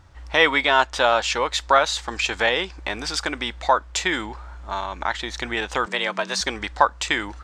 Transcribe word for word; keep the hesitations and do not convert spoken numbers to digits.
Hey, we got uh, Show Express from Chevette, and this is going to be part two. Um, actually, it's going to be the third video, but this is going to be part two